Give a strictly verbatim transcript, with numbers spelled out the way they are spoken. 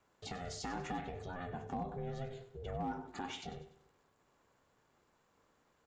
So the soundtrack included the folk music, doo-wop, custom.